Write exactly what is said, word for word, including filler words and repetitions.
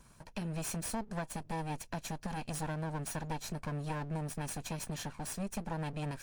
М вісімсот двадцять дев'ять А чотири із урановим сердечником є одним з найсучасніших у світі бронебійних